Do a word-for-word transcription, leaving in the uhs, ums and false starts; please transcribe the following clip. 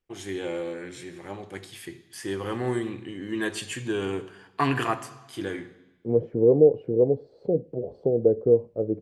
J'ai euh, j'ai vraiment pas kiffé. C'est vraiment une, une attitude euh, ingrate qu'il a eue. Moi, je suis vraiment, je suis vraiment cent pour cent d'accord avec